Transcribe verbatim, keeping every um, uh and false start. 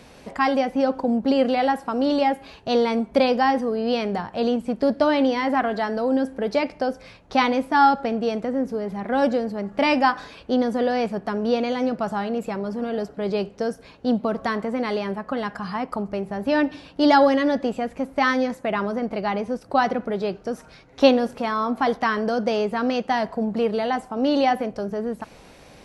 El alcalde ha sido cumplirle a las familias en la entrega de su vivienda. El instituto venía desarrollando unos proyectos que han estado pendientes en su desarrollo, en su entrega, y no solo eso, también el año pasado iniciamos uno de los proyectos importantes en alianza con la Caja de Compensación, y la buena noticia es que este año esperamos entregar esos cuatro proyectos que nos quedaban faltando de esa meta de cumplirle a las familias. Entonces